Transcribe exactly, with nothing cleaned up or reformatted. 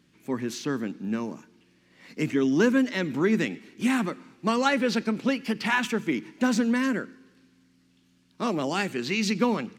for his servant Noah. If you're living and breathing, yeah, but my life is a complete catastrophe. Doesn't matter. Oh, my life is easy going.